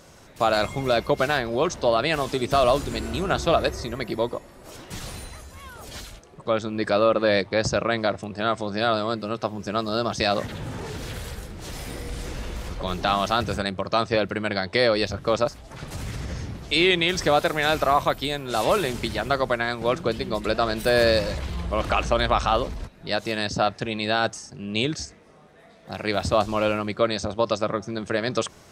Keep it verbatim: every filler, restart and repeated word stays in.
para el jungla de Copenhagen Wolves. Todavía no ha utilizado la ultimate ni una sola vez, si no me equivoco. Lo cual es un indicador de que ese Rengar funcionar, funcionar. De momento no está funcionando demasiado. Comentábamos antes de la importancia del primer ganqueo y esas cosas. Y Nils, que va a terminar el trabajo aquí en la botlane, pillando a Copenhagen Wolves. Quentin completamente con los calzones bajados. Ya tiene esa Trinidad Nils. Arriba Soaz, Morelo, Nomicon y esas botas de reducción de enfriamientos